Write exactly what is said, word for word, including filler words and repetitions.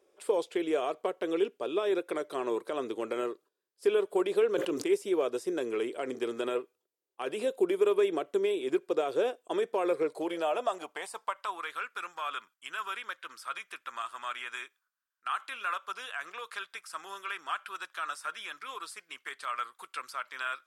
Australia ஆர்ப்பாட்டங்களில் பல்லாயிரக்கணக்கானோர் கலந்து கொண்டனர். சிலர் கொடிகள் மற்றும் தேசியவாத சின்னங்களை அணிந்திருந்தனர். அதிக குடிவரவை மட்டுமே எதிர்ப்பதாக அமைப்பாளர்கள் கூறினாலும் அங்கு பேசப்பட்ட உரைகள் பெரும்பாலும் இனவரி மற்றும் சதி திட்டமாக மாறியது. நாட்டில் நடப்பது ஆங்கிலோ கெல்டிக் சமூகங்களை மாற்றுவதற்கான சதி என்று ஒரு சிட்னி பேச்சாளர் குற்றம் சாட்டினார்.